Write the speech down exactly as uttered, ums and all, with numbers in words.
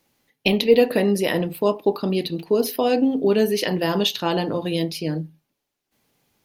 Entweder können sie einem vorprogrammiertem Kurs folgen oder sich an Wärmestrahlern orientieren.